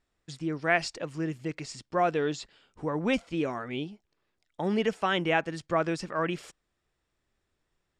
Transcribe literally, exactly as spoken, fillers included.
the arrest of Litaviccus' brothers, who are with the army, only to find out that his brothers have already fled.